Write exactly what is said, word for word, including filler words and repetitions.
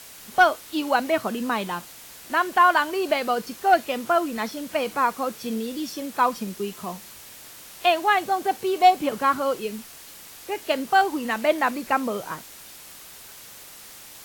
宝伊原要互你卖落。南投人你卖无一个月健保费若省八百箍，一年你省九千几箍。哎，我讲讲这比买票较好用，这健保费若免纳，你敢无爱？